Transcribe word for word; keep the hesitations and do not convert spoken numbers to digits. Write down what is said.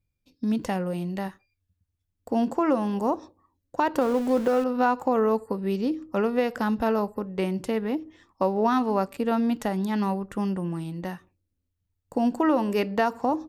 mita lwenda. Ku nkulungo kwata oluguudo oluvaako olwokubiri oluva e Kampala okudda Entebbe obuwanvu bwa kilomita nnya n'obutundu mwenda. Ku nkulungo eddako